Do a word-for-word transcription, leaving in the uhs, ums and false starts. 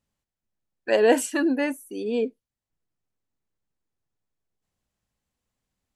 Pero es un decir.